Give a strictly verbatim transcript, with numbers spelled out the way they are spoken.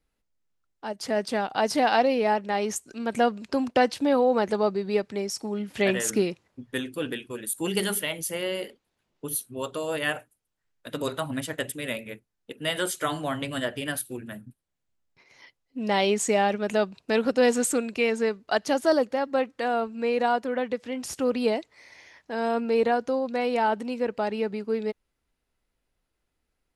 अच्छा अच्छा अच्छा, अरे यार नाइस, मतलब तुम टच में हो मतलब अभी भी अपने स्कूल अरे फ्रेंड्स के। बिल्कुल बिल्कुल, स्कूल के जो फ्रेंड्स है उस वो तो यार, मैं तो बोलता हूँ हमेशा टच में ही रहेंगे। इतने जो स्ट्रांग बॉन्डिंग हो जाती है ना स्कूल में। नाइस यार, मतलब मेरे को तो ऐसे सुन के ऐसे अच्छा सा लगता है, बट मेरा थोड़ा डिफरेंट स्टोरी है। अ, मेरा तो मैं याद नहीं कर पा रही अभी कोई